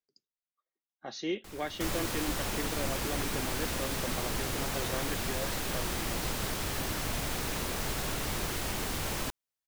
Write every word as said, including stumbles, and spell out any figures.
Así, Washington tiene un perfil relativamente modesto en comparación con otras grandes ciudades estadounidenses.